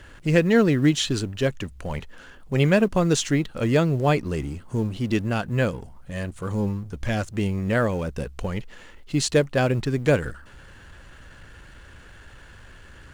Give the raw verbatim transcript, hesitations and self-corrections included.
He had nearly reached his objective point when he met upon the street a young white lady whom he did not know, and for whom, the path being narrow at that point, he stepped out into the gutter.